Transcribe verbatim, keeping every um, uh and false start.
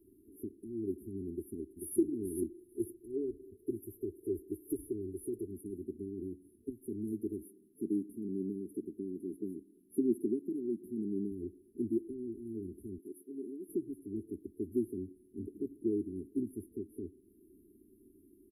finally came into sight. The signal is all infrastructure, the system on the southern side of the border. That's a negative to the economy north of the border as well. So we have to look at our economy now in the all-Ireland context. And we also have to look at the provision and upgrading of infrastructure